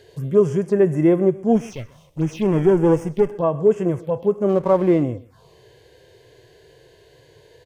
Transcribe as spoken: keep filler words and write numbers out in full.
сбил жителя деревни Пуща. Мужчина вел велосипед по обочине в попутном направлении.